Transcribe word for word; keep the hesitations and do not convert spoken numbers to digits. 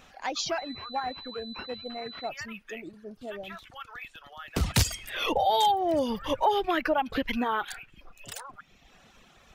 I shot him twice with him for the no shots and didn't even kill him. Oh! Oh my god, I'm clipping that.